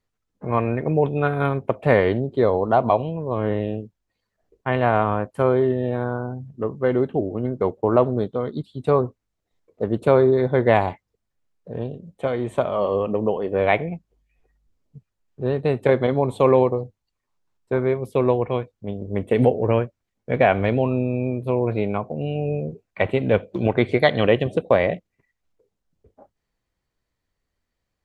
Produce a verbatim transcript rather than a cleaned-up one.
Còn những cái môn ờ, tập thể như kiểu đá bóng rồi hay là chơi ờ, đối với đối thủ như kiểu cầu lông thì tôi ít khi chơi, tại vì chơi hơi gà. Đấy, chơi sợ đồng đội về gánh ấy. Thế thì chơi mấy môn solo thôi, chơi mấy môn solo thôi, mình mình chạy bộ thôi. Với cả mấy môn solo thì nó cũng cải thiện được một cái khía cạnh nào đấy trong sức khỏe ấy.